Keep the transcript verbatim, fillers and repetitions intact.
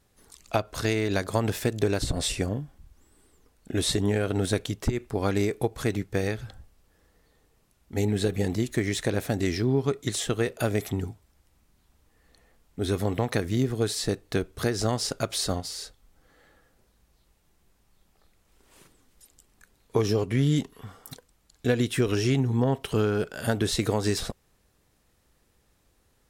Après la grande fête de l'Ascension, le Seigneur nous a quittés pour aller auprès du Père, mais il nous a bien dit que jusqu'à la fin des jours, il serait avec nous. Nous avons donc à vivre cette présence-absence. Aujourd'hui, la liturgie nous montre un de ces grands essentiels.